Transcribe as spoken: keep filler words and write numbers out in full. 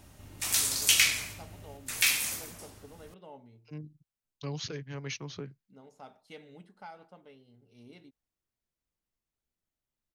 Eu não nome, eu não lembro o nome. Hum, não sei, realmente não sei. Não sabe, que é muito caro também. Ele.